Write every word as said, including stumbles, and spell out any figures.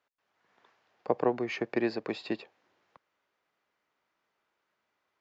попробуй еще перезапустить